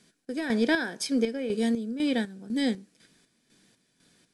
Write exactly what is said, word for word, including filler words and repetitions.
그게 아니라 지금 내가 얘기하는 인맥이라는 거는